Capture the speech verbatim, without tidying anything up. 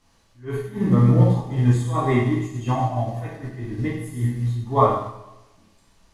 Le film montre une soirée d'étudiants en faculté de médecine qui boivent.